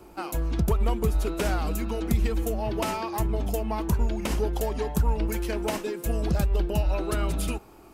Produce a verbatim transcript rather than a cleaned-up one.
What numbers to dial? You gon' be here for a while. I'm gon' call my crew, you gon' call your crew. We can rendezvous at the bar around two.